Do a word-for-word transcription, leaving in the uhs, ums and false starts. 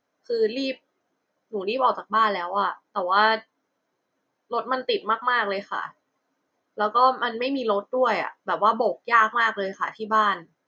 คือรีบ หนูรีบออกจากบ้านแล้วอะ แต่ว่ารถมันติดมาก ๆ เลยค่ะ แล้วก็มันไม่มีรถด้วยอะ แบบว่าโบกยากมากเลยค่ะที่บ้าน